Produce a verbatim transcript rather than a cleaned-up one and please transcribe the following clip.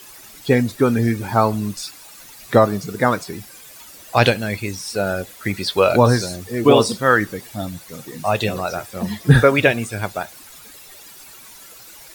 James Gunn, who helmed Guardians of the Galaxy. I don't know his uh, previous work. Well, his, so. it Will's was a very big fan of Guardians. I didn't like that film, but we don't need to have that